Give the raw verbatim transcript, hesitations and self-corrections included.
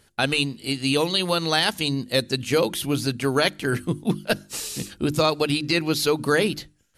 I mean, the only one laughing at the jokes was the director who, who thought what he did was so great.